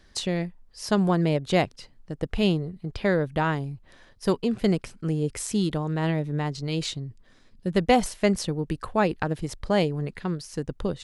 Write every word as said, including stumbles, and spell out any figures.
Sure, someone may object that the pain and terror of dying so infinitely exceed all manner of imagination, that the best fencer will be quite out of his play when it comes to the push.